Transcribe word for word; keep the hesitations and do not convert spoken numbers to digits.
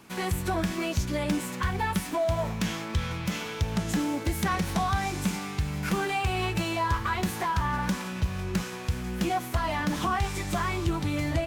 bist und nicht längst anderswo. Du bist ein Freund, Kollege, ja ein Star. Wir feiern heute dein Jubiläum.